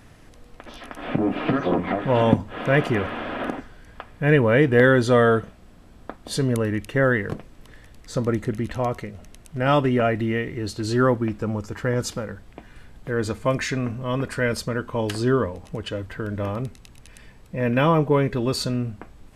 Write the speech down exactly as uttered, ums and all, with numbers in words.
Well, thank you. Anyway, there is our simulated carrier. Somebody could be talking. Now the idea is to zero beat them with the transmitter. There is a function on the transmitter called zero, which I've turned on. And now I'm going to listen